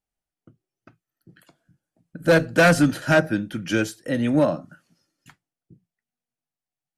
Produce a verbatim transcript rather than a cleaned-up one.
That doesn't happen to just anyone.